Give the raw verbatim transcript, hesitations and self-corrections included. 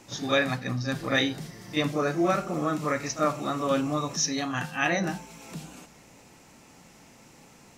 lugares en la que nos dé por ahí tiempo de jugar. Como ven, por aquí estaba jugando el modo que se llama Arena.